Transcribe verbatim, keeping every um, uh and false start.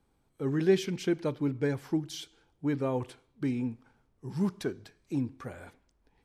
a relationship that will bear fruits without being rooted in prayer.